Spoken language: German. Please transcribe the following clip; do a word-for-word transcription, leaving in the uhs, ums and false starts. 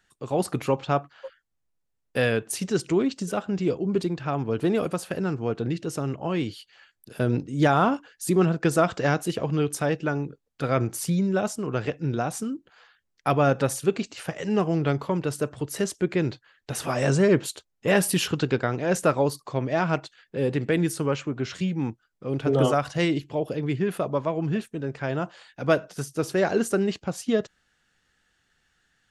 rausgedroppt habt, äh, zieht es durch, die Sachen, die ihr unbedingt haben wollt. Wenn ihr etwas verändern wollt, dann liegt es an euch. Ähm, ja, Simon hat gesagt, er hat sich auch eine Zeit lang dran ziehen lassen oder retten lassen, aber dass wirklich die Veränderung dann kommt, dass der Prozess beginnt, das war er selbst. Er ist die Schritte gegangen, er ist da rausgekommen, er hat äh, dem Benny zum Beispiel geschrieben und hat genau. gesagt, hey, ich brauche irgendwie Hilfe, aber warum hilft mir denn keiner? Aber das, das wäre ja alles dann nicht passiert,